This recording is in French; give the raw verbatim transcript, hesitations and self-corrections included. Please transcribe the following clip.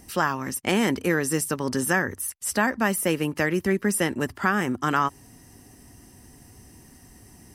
flowers, and irresistible desserts. Start by saving thirty-three percent with Prime on all...